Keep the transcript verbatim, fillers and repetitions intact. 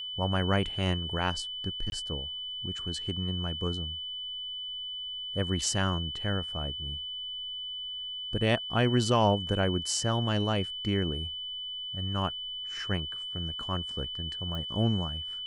while my right hand grasped a pistol which was hidden in my bosom. Every sound terrified me, but I resolved that I would sell my life dearly and not shrink from the conflict until my own life